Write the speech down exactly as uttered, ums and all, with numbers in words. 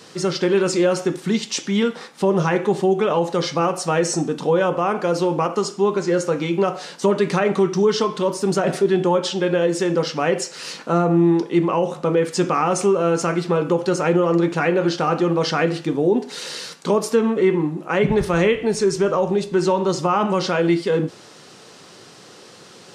An dieser Stelle das erste Pflichtspiel von Heiko Vogel auf der schwarz-weißen Betreuerbank. Also Mattersburg als erster Gegner sollte kein Kulturschock trotzdem sein für den Deutschen, denn er ist ja in der Schweiz, ähm, eben auch beim F C Basel, äh, sage ich mal, doch das ein oder andere kleinere Stadion wahrscheinlich gewohnt. Trotzdem eben eigene Verhältnisse, es wird auch nicht besonders warm wahrscheinlich. Äh,